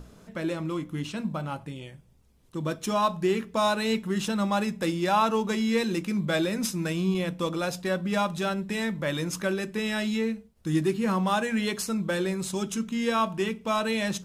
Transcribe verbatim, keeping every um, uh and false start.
पहले हम लोग इक्वेशन बनाते हैं। तो बच्चों आप देख पा रहे हैं इक्वेशन हमारी तैयार हो गई है, लेकिन बैलेंस नहीं है। तो अगला स्टेप भी आप जानते हैं, बैलेंस कर लेते हैं। आइए, तो ये देखिए हमारी रिएक्शन बैलेंस हो चुकी है। आप देख पा रहे हैं